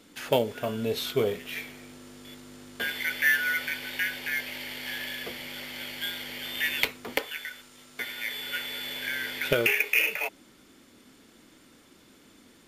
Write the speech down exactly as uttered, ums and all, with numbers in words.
fault on this switch. So